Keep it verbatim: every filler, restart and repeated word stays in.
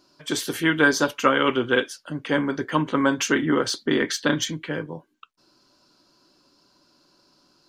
just a few days after I ordered it and came with a complimentary U S B extension cable.